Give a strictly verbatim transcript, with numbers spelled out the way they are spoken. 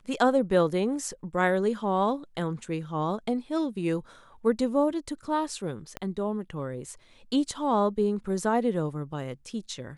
The other buildings, Brierley Hall, Elmtree Hall, and Hillview, were devoted to classrooms and dormitories, each hall being presided over by a teacher.